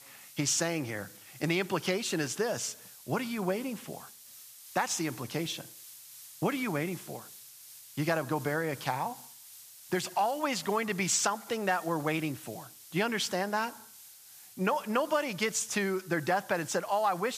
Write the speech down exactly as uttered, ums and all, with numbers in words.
he's saying here. And the implication is this: what are you waiting for? That's the implication. What are you waiting for? You got to go bury a cow? There's always going to be something that we're waiting for. Do you understand that? No, nobody gets to their deathbed and said, oh, I wish